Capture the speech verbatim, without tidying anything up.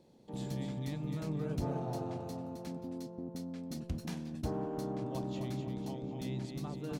in the river, watching his mother